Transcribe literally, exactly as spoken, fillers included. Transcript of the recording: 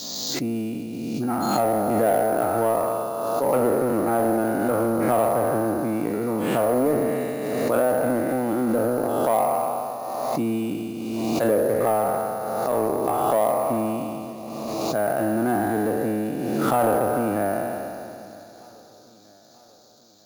فيما إذا هو رجل عالم له شرف في علوم شرعية ولكن يكون عنده أخطاء في الاعتقاد أو أخطاء في المناهج التي خالف فيها